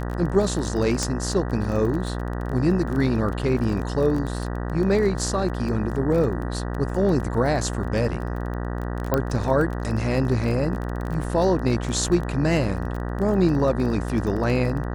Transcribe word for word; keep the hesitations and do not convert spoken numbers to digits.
and Brussels lace and silken hose, when in the green Arcadian clothes you married Psyche under the rose, with only the grass for bedding. Heart to heart and hand to hand, you followed nature's sweet command, roaming lovingly through the land,